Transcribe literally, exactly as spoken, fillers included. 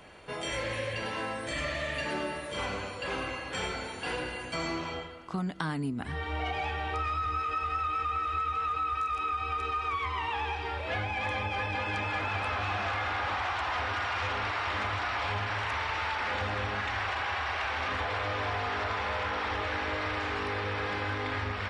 Con anima.